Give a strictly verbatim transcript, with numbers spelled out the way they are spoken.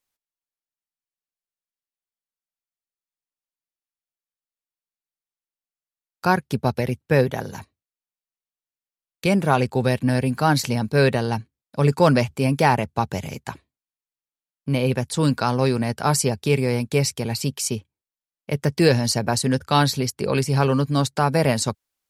Karkkipaperit pöydällä. Kenraalikuvernöörin kanslian pöydällä oli konvehtien käärepapereita. Ne eivät suinkaan lojuneet asiakirjojen keskellä siksi, että työhönsä väsynyt kanslisti olisi halunnut nostaa verensokkeria